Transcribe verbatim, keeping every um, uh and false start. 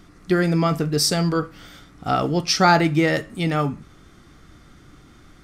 during the month of December. Uh, we'll try to get, you know,